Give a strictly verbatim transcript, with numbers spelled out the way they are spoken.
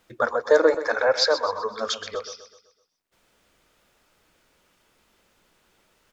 i permeté reintegrar-se amb el grup dels millors.